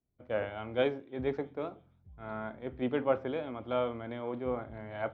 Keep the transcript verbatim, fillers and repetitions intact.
क्या है, and guys ये देख सकते हो, अ, ये प्रीपेड पार्सल है, मतलब मैंने वो जो ऐप